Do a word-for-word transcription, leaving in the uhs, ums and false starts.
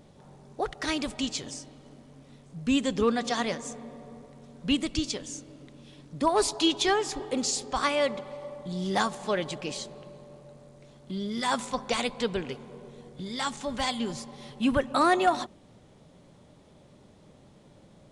What kind of teachers? Be the Dronacharyas, be the teachers. Those teachers who inspired love for education, love for character building, love for values. You will earn your